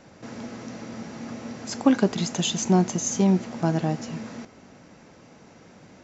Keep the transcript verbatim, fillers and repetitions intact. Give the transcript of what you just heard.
сколько триста шестьдесят семь в квадрате